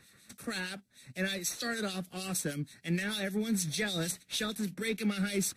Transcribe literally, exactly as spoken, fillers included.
crap, and I started off awesome, and now everyone's jealous. Shelton's breaking my ice.